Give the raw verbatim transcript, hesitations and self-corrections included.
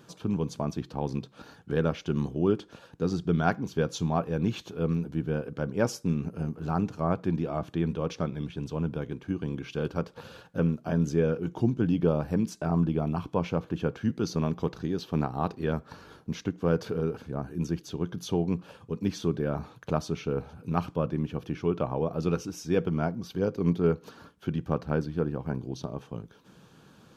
fünfundzwanzigtausend Wählerstimmen holt. Das ist bemerkenswert, zumal er nicht, ähm, wie wir beim ersten ähm, Landrat, den die AfD in Deutschland, nämlich in Sonneberg in Thüringen gestellt hat, ähm, ein sehr kumpeliger, hemdsärmeliger, nachbarschaftlicher Typ ist, sondern Cottret ist von der Art eher ein Stück weit äh, ja, in sich zurückgezogen und nicht so der klassische Nachbar, dem ich auf die Schulter haue. Also das ist sehr bemerkenswert und äh, für die Partei sicherlich auch ein großer Erfolg.